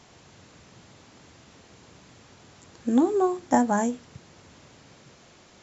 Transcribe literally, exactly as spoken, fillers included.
ну ну давай